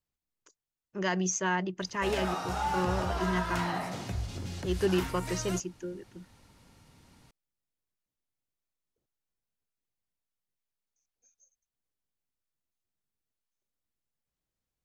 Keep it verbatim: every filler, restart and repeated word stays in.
nggak bisa dipercaya gitu, eee, ingatannya. Itu di plot twist-nya di situ gitu.